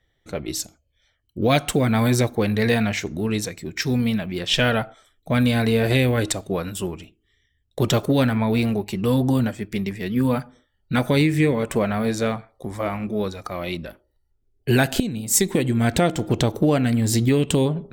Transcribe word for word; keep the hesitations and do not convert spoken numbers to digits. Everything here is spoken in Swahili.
kabisa. Watu wanaweza kuendelea na shughuli za kiuchumi na biashara kwani hali ya hewa itakuwa nzuri. Kutakuwa na mawingu kidogo na vipindi vya jua, na kwa hivyo watu wanaweza kuvaa nguo za kawaida. Lakini siku ya Jumatatu kutakuwa na nyuzi joto